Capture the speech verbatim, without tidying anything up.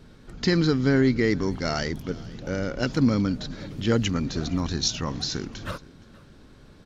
Tim's a very gable guy, but uh, at the moment, judgment is not his strong suit.